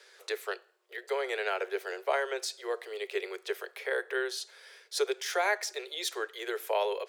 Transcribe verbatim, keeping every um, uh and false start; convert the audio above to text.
different, you're going in and out of different environments, you are communicating with different characters. So the tracks in Eastward either follow a